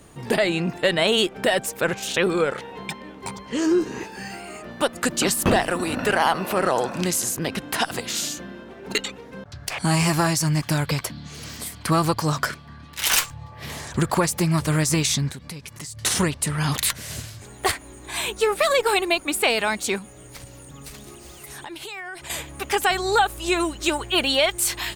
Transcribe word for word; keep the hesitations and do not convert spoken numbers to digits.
Day into night, that's for sure. But could you spare a wee dram for old Missus McTavish? I have eyes on the target. Twelve o'clock. Requesting authorization to take this traitor out. You're really going to make me say it, aren't you? I'm here because I love you, you idiot!